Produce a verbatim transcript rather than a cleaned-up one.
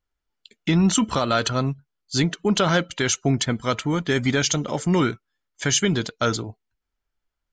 In Supraleitern sinkt unterhalb der Sprungtemperatur der Widerstand auf Null, verschwindet also.